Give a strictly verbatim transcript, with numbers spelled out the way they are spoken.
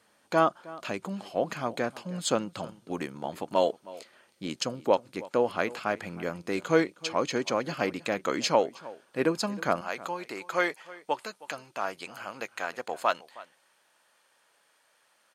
家提供可靠嘅通訊同互聯網服務。而中國亦都喺太平洋地區採取咗一系列嘅舉措，嚟到增強喺該地區獲得更大影響力嘅一部分。